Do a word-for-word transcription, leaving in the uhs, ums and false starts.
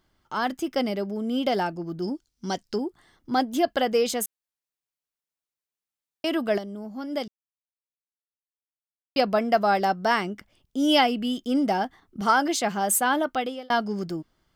ಆರ್ಥಿಕ ನೆರವು ನೀಡಲಾಗುವುದು ಮತ್ತು ಮಧ್ಯಪ್ರದೇಶ ಷೇರುಗಳನ್ನು ಹೊಂದಲಿದೆ. ರಾಷ್ಟ್ರೀಯ ಬಂಡವಾಳ ಬ್ಯಾಂಕ್ ಇಐಬಿ ಯಿಂದ ಭಾಗಶಃ ಸಾಲ ಪಡೆಯಲಾಗುವುದು.